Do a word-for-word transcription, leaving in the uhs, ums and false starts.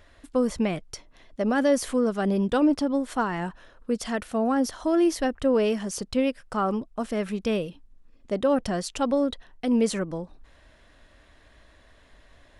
Both met. The mother's full of an indomitable fire, which had for once wholly swept away her satiric calm of every day. The daughter's troubled and miserable.